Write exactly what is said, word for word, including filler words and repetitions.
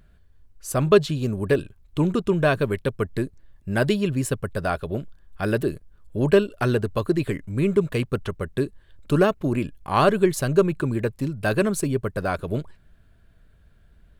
சம்பஜியின் உடல் துண்டு துண்டாக வெட்டப்பட்டு நதியில் வீசப்பட்டதாகவும் அல்லது உடல் அல்லது பகுதிகள் மீண்டும் கைப்பற்றப்பட்டு துலாப்பூரில் ஆறுகள் சங்கமிக்கும் இடத்தில் தகனம் செய்யப்பட்டதாகவும்.